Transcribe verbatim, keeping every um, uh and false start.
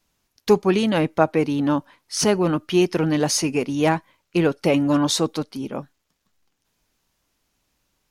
Topolino e Paperino seguono Pietro nella segheria e lo tengono sotto tiro.